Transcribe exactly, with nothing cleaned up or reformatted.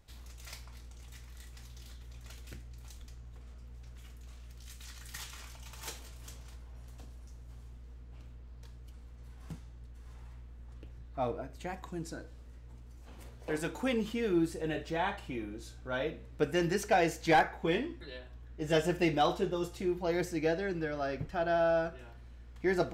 Oh, uh, Jack Quinn's a... There's a Quinn Hughes and a Jack Hughes, right? But then this guy's Jack Quinn? Yeah. It's as if they melted those two players together and they're like, ta-da! Yeah. Here's a